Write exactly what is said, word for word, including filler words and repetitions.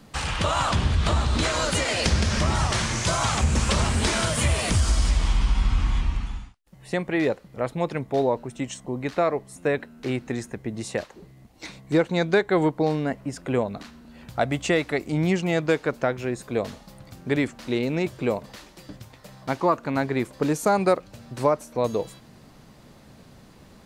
Всем привет! Рассмотрим полуакустическую гитару Steg A триста пятьдесят. Верхняя дека выполнена из клена. Обечайка и нижняя дека также из клена. Гриф клееный, клен. Накладка на гриф палисандр, двадцать ладов.